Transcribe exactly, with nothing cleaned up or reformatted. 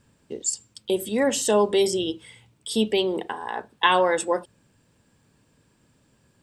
If you're so busy keeping uh, hours working